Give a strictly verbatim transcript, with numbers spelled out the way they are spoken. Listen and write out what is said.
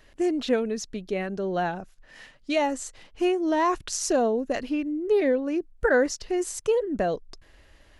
Then Jonas began to laugh. Yes, he laughed so that he nearly burst his skin belt.